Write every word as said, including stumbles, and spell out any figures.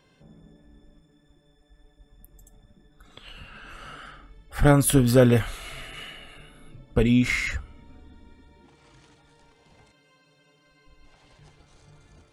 Францию взяли. Париж.